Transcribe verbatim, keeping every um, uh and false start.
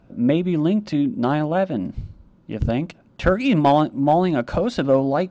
may be linked to nine eleven, you think? Turkey mauling, mauling a Kosovo like